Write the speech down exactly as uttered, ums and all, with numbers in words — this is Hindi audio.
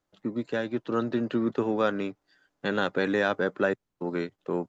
क्योंकि क्या है कि तुरंत इंटरव्यू तो होगा नहीं, है ना, पहले आप अप्लाई करोगे तो